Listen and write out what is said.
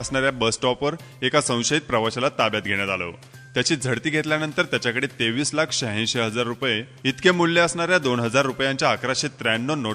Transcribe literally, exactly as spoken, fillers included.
असणाऱ्या बस स्टॉपवर एका संशयित प्रवाशाला ताब्यात घेण्यात आलं। त्याची झडती घेतल्यानंतर त्याच्याकडे तेवीस लाख शहाऐंशी हजार रुपये इतके मूल्य असणाऱ्या दोन हजार रुपयांच्या अकराशे त्र्याण्णव नोट